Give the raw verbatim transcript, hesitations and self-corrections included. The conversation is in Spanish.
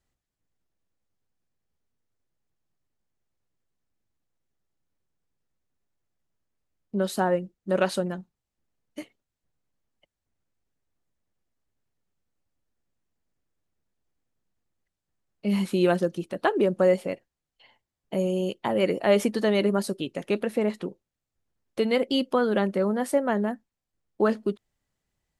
No saben, no razonan. Es así, masoquista. También puede ser. Eh, a ver, a ver si tú también eres masoquista. ¿Qué prefieres tú? ¿Tener hipo durante una semana o escuchar